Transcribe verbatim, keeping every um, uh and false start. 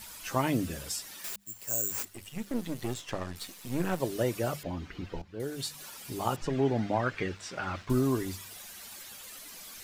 trying this, because if you can do discharge, you have a leg up on people. There's lots of little markets, uh, breweries